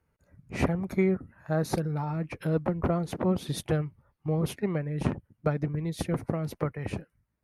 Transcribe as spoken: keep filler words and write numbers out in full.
Shamkir has a large urban transport system mostly managed by the Ministry of Transportation.